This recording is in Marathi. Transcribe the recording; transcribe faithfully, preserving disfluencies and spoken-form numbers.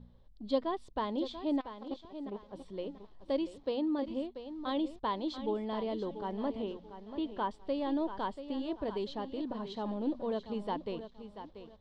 जगात स्पॅनिश हे नाव असले तरी स्पेनमध्ये आणि स्पॅनिश बोलणाऱ्या लोकांमध्ये ती कास्तेयानो कास्तिये प्रदेशातील भाषा म्हणून ओळखली जाते.